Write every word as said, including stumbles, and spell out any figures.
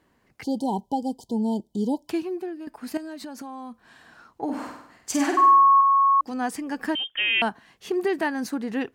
그래도 아빠가 그동안 이렇게 힘들게 고생하셔서 오, 제 하구나 생각하니까 힘들다는 소리를